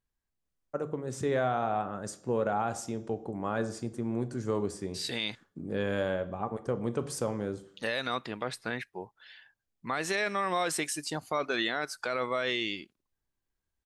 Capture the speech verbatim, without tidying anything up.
Quando eu comecei a explorar assim um pouco mais, assim, tem muito jogo assim. Sim. É, bah, muita, muita opção mesmo. É, não, tem bastante, pô. Mas é normal, eu sei que você tinha falado ali antes, o cara vai.